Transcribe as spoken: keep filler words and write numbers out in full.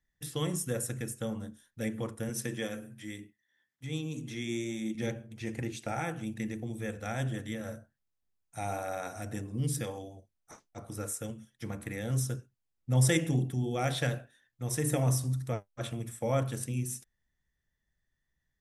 questões dessa questão, né? Da importância de, a- de, de, de, de, a- de acreditar, de entender como verdade ali a, a, a denúncia ou a acusação de uma criança. Não sei, tu, tu acha, não sei se é um assunto que tu acha muito forte, assim,